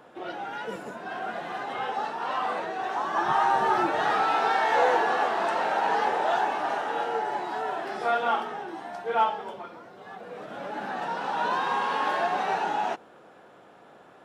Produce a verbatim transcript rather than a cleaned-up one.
फिर आपको